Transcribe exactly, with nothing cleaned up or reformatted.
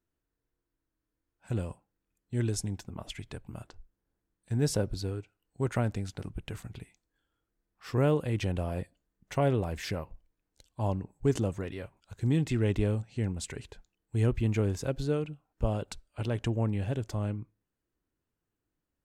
Hello, you're listening to the Mastery Diplomat. In this episode, we're trying things a little bit differently. Sherelle, A J and I tried a live show on With Love Radio, a community radio here in Maastricht. We hope you enjoy this episode, but I'd like to warn you ahead of time,